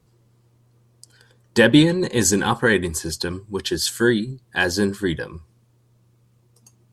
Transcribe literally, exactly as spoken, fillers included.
Debian is an operating system which is free as in freedom.